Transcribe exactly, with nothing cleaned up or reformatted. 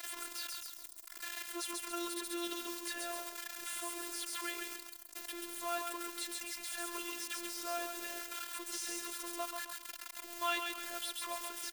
was proposed to build a hotel in Falling Spring to provide one or two decent families to reside there for the sake of the luck, who might perhaps profit